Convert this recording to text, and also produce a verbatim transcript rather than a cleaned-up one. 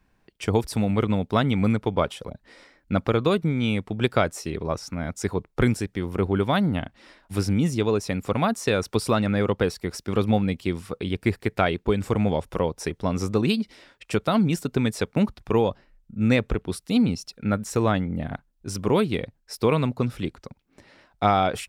чого в цьому мирному плані ми не побачили. Напередодні публікації, власне, цих от принципів врегулювання в ЗМІ з'явилася інформація з посиланням на європейських співрозмовників, яких Китай поінформував про цей план заздалегідь, що там міститиметься пункт про неприпустимість надсилання зброї сторонам конфлікту. А